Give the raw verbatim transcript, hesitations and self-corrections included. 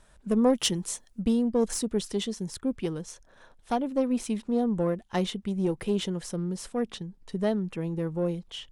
The merchants, being both superstitious and scrupulous, thought if they received me on board I should be the occasion of some misfortune to them during their voyage.